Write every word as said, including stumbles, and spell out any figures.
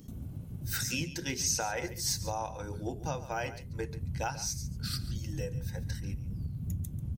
Friedrich Seitz war europaweit mit Gastspielen vertreten.